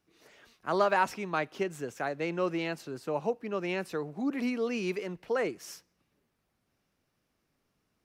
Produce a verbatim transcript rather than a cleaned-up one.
I love asking my kids this. I, they know the answer to this, so I hope you know the answer. Who did he leave in place?